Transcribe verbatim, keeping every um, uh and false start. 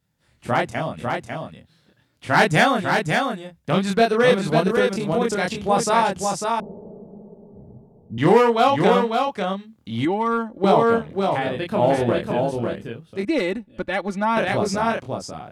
Try telling you. Try telling you. Try telling you. Try telling you. Don't just bet the Ravens. one to thirteen points got you plus odds. Plus odds. You're welcome. You're welcome. You're welcome. You're welcome. They called the spread all the way too. They did, but that was not. That was not plus odds.